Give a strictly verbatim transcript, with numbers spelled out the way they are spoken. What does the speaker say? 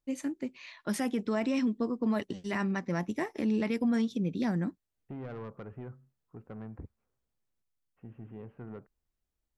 Interesante. O sea que tu área es un poco como la matemática, el área como de ingeniería, ¿o no? Sí, algo parecido, justamente. Sí, sí, sí, eso es lo que...